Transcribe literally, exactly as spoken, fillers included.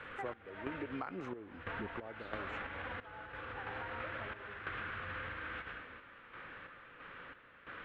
From the wounded man's room, replied the host.